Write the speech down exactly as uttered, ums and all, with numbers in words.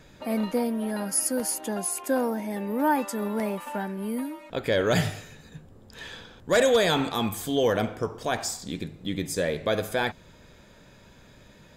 And then your sister stole him right away from you? Okay, right. Right away I'm I'm floored, I'm perplexed, you could you could say, by the fact